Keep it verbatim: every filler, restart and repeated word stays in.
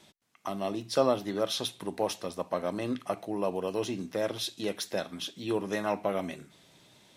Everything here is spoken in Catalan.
Analitza les diverses propostes de pagament a col·laboradors interns i externs i ordena el pagament.